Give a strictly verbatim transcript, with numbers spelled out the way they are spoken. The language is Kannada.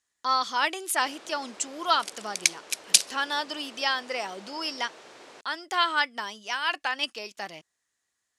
ಆ ಹಾಡಿನ್ ಸಾಹಿತ್ಯ ಒಂಚೂರೂ ಆಪ್ತವಾಗಿಲ್ಲ. ಅರ್ಥನಾದ್ರೂ ಇದ್ಯಾ ಅಂದ್ರೆ ಅದೂ ಇಲ್ಲ. ಅಂಥ ಹಾಡ್ನ ಯಾರ್ ತಾನೇ ಕೇಳ್ತಾರೆ?